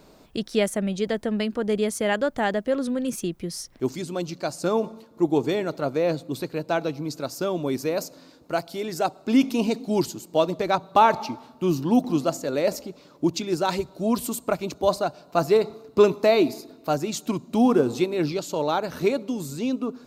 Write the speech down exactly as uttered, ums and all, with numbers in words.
e que essa medida também poderia ser adotada pelos municípios. Eu fiz uma indicação para o governo, através do secretário da administração, Moisés, para que eles apliquem recursos, podem pegar parte dos lucros da Celesc, utilizar recursos para que a gente possa fazer plantéis, fazer estruturas de energia solar, reduzindo